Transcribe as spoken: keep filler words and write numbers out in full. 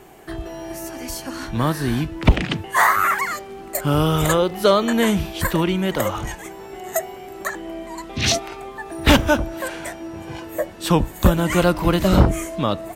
まず一歩。ああ、残念、一人目だ。しょっぱなからこれだ。ま